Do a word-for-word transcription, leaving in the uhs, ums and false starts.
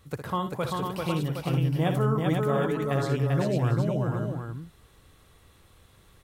The conquest of Canaan, Canaan never regarded as a norm